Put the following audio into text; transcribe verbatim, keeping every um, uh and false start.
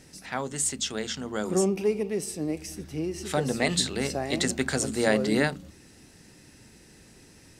how this situation arose. Fundamentally, it is because of the idea